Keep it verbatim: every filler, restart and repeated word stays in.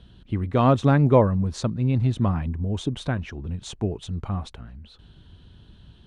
He regards Llangorren with something in his mind more substantial than its sports and pastimes.